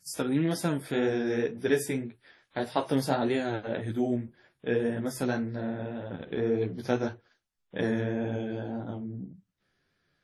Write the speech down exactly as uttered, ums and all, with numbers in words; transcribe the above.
تستخدميه مثلا في دريسنج، هيتحط مثلا عليها هدوم، آه، مثلا آه، آه، بتاع ده، آه،